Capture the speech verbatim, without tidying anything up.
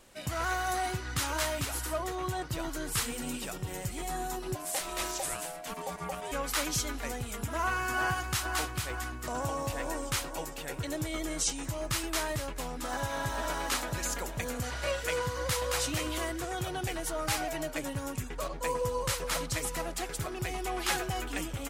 Your station playing rock. Okay, okay, okay. In a minute she gon' be right up on mine. Let's go. Hey, hey. She ain't had none in a minute, so I'm really gonna put it on you. Ooh, you just got a text from your man on him like he ain't.